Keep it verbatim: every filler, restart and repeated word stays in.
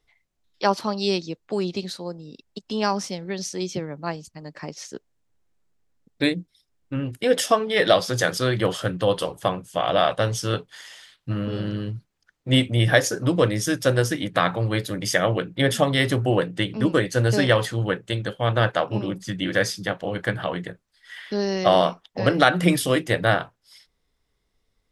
要创业也不一定说你一定要先认识一些人脉，你才能开始。对，嗯，因为创业老实讲是有很多种方法啦，但是，嗯，嗯，你你还是如果你是真的是以打工为主，你想要稳，因为创业就不稳定。如果嗯，你真的是对，要求稳定的话，那倒不如嗯，就留在新加坡会更好一点。啊、对我们对，难听说一点呐、